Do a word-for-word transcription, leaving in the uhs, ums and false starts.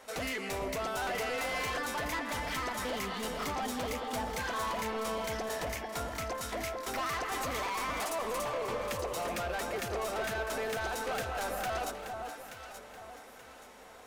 हमारा के तोहरा पे लागता सब